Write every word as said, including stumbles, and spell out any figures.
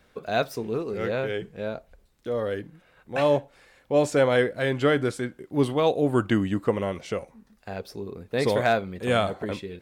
Absolutely. Okay. Yeah. Yeah. All right. Well, well, Sam, I, I enjoyed this. It, it was well overdue you coming on the show. Absolutely. Thanks so, for having me, Tom. Yeah, I appreciate I'm, it.